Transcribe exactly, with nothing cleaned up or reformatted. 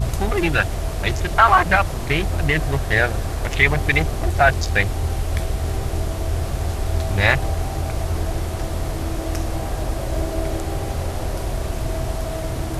ainda. Aí você tá lá já, bem pra dentro do oceano. Achei uma experiência fantástica isso aí. Né?